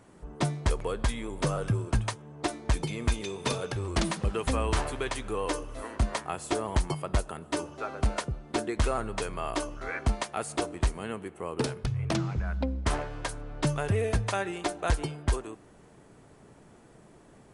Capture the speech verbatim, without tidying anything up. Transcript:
Your body overload, you give me overload. Other foul too bad you go. I swear on my father can't do. But they can't be my. I stop it, it might not be problem. Body, body, body, go do.